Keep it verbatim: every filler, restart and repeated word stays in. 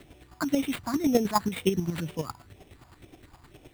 Und welche spannenden Sachen schweben dir so vor?